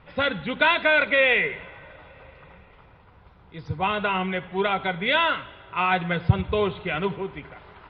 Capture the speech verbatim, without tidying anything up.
sir झुका करके इस वादा हमने पूरा कर दिया, आज मैं संतोष की अनुभूति कर